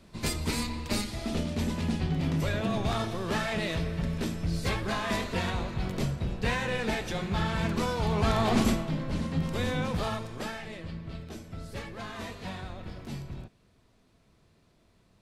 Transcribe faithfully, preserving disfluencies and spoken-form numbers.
Well, walk right in, sit right down. Daddy, let your mind roll on. Well, walk right in, sit right down.